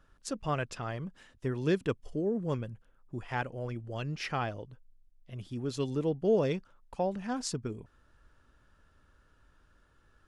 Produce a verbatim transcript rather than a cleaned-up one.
Once upon a time, there lived a poor woman who had only one child, and he was a little boy called Hassebu.